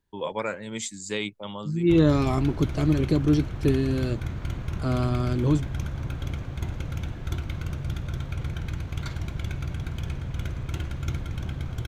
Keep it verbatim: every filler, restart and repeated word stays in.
هو عباره عن ايه؟ ماشي ازاي؟ فاهم قصدي؟ دي آه، عم كنت عامل قبل كده بروجكت آه، آه، الهوست.